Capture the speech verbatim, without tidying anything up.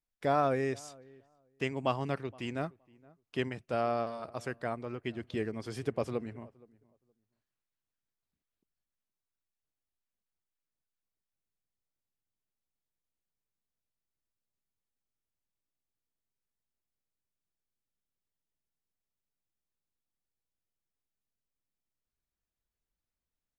Cada vez tengo más una rutina que me está acercando a lo que yo quiero. No sé si te pasa lo mismo.